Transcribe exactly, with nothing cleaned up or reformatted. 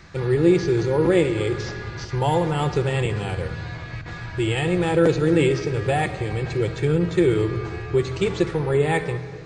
and releases or radiates small amounts of antimatter. The antimatter is released in a vacuum into a tuned tube, which keeps it from reacting